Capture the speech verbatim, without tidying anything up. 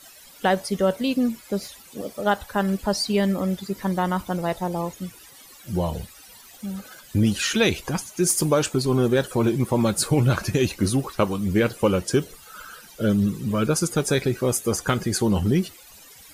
bleibt sie dort liegen, das Rad kann passieren und sie kann danach dann weiterlaufen. Wow. Ja. Nicht schlecht. Das ist zum Beispiel so eine wertvolle Information, nach der ich gesucht habe und ein wertvoller Tipp, ähm, weil das ist tatsächlich was, das kannte ich so noch nicht.